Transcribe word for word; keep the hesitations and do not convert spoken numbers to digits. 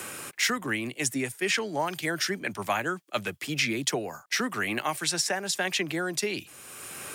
TruGreen is the official lawn care treatment provider of the P G A Tour. TruGreen offers a satisfaction guarantee.